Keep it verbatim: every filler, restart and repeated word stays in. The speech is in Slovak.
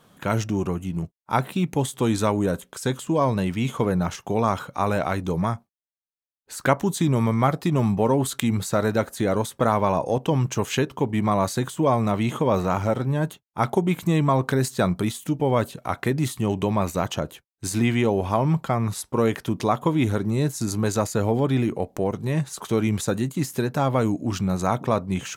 každú rodinu. Aký postoj zaujať k sexuálnej výchove na školách, ale aj doma? S kapucínom Martinom Borovským sa redakcia rozprávala o tom, čo všetko by mala sexuálna výchova zahŕňať, ako by k nej mal kresťan pristupovať a kedy s ňou doma začať. S Líviou Halmkan z projektu Tlakový hrniec sme zase hovorili o porne, s ktorým sa deti stretávajú už na základných školách.